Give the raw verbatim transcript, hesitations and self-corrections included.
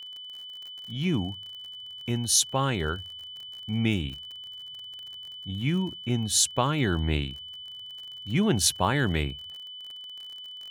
You inspire me. You inspire me. You inspire me.